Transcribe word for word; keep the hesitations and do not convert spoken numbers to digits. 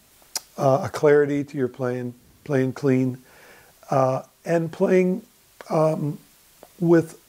uh, a clarity to your playing, playing clean, uh, and playing um, with